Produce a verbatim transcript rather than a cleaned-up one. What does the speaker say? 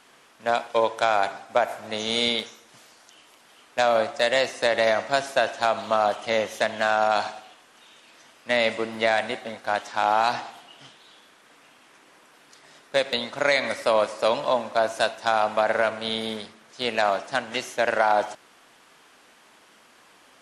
ณโอกาสบัดนี้เราจะได้แสดงพระสัทธรรมเทศนาในบุญญาณิเป็นคาถาเพื่อเป็นเครื่องโสดสงองค์ศรัทธาบารมีที่เราท่านนิสรา